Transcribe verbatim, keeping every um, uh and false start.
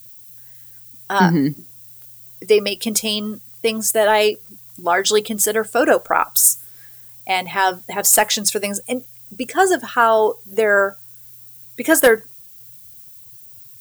Uh, mm-hmm. They may contain things that I largely consider photo props and have, have sections for things. And because of how they're, because they're